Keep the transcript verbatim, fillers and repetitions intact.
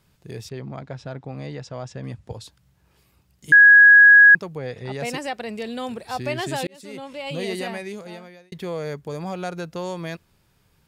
Yo decía, yo me voy a casar con ella, esa va a ser mi esposa. Y pues ella apenas se, se aprendió el nombre, sí, apenas sí, sabía sí, su sí. nombre ahí. No, y ella sea, me dijo, ah. ella me había dicho, eh, podemos hablar de todo menos